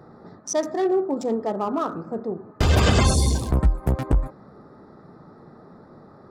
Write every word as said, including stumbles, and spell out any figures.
શસ્ત્રનું પૂજન કરવામાં આવ્યું હતું।